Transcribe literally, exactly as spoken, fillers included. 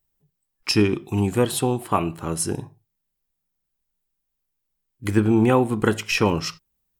Czy uniwersum fantasy? Gdybym miał wybrać książkę,